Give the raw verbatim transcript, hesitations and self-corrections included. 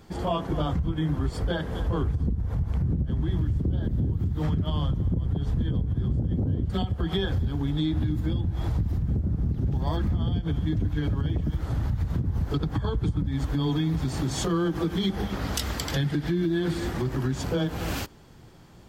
He's talked about putting respect first, and we respect what is going on on this hill. Let's not forget that we need new buildings for our time and future generations. But the purpose of these buildings is to serve the people, and to do this with the respect